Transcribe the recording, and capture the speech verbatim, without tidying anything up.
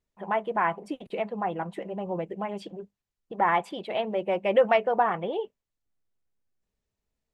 thợ may cái bà cũng chỉ cho em thôi, mày lắm chuyện với mày, ngồi mày tự may cho chị đi. Thì bà ấy chỉ cho em mấy cái cái đường may cơ bản đấy.